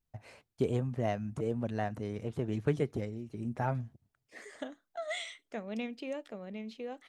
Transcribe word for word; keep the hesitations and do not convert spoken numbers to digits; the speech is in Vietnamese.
Chị em làm, chị em mình làm thì em sẽ miễn phí cho chị chị yên tâm. Cảm ơn em trước, cảm ơn em trước.